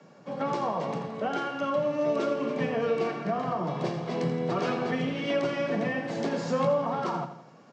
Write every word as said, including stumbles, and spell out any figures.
That I know will never come. I'm feeling hits me so hard.